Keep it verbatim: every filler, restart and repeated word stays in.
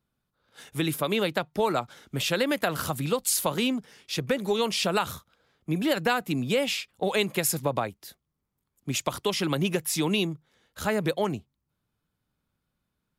ולפעמים הייתה פולה משלמת על חבילות ספרים שבן גוריון שלח, מבלי לדעת אם יש או אין כסף בבית. משפחתו של מנהיג הציונים חיה בעוני.